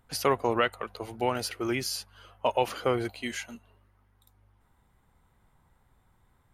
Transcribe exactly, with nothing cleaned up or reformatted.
Historical record of Bonny's release or of her execution.